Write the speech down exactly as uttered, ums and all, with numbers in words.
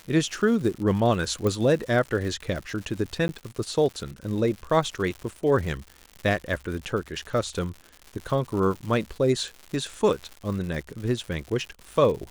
It is true that Romanus was led after his capture to the tent of the Sultan and laid prostrate before him, that, after the Turkish custom, the conqueror might place his foot on the neck of his vanquished foe.